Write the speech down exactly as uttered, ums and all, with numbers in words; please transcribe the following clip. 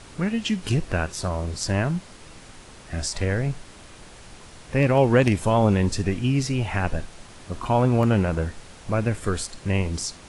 "Where did you get that song, Sam?" asked Terry. They had already fallen into the easy habit of calling one another by their first names.